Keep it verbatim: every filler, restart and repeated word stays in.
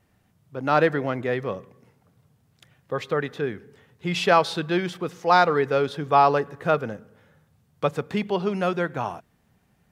But not everyone gave up. Verse thirty-two, he shall seduce with flattery those who violate the covenant, but the people who know their God